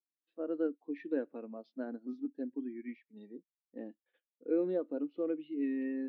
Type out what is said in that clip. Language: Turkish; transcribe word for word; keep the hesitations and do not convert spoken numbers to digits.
arada koşu da yaparım aslında. Yani hızlı tempolu yürüyüş bir nevi. Yani onu yaparım. Sonra bir eee